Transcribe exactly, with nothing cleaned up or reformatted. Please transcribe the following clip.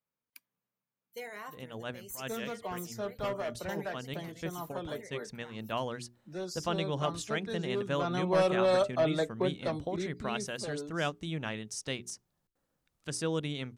in eleven projects, bringing the program's total funding to fifty-four point six million dollars. The funding will help strengthen and develop new market opportunities for meat and poultry processors throughout the United States. Facility